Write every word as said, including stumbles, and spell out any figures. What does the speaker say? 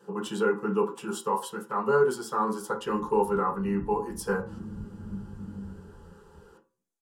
which is opened up just off Smithdown Road as it sounds. It's actually on Crawford Avenue, but it's a